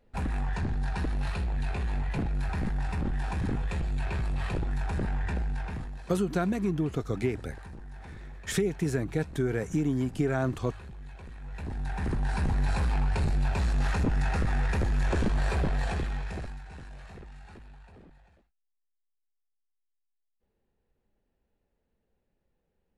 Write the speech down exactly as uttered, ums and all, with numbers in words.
Azután megindultak a gépek, s fél tizenkettőre Irinyi kiránthat.